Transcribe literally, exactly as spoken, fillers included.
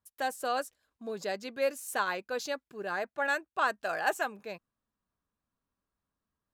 नाचता सॉस म्हज्या जीबेर साय कशें पुरायपणान पातळ्ळा सामकें.